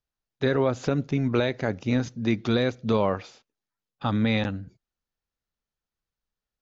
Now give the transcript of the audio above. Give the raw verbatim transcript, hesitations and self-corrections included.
There was something black against the glass doors — a man.